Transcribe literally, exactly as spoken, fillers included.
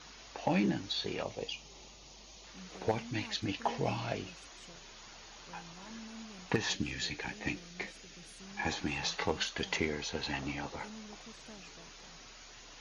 poignancy of it, what makes me cry. This music, I think, has me as close to tears as any other.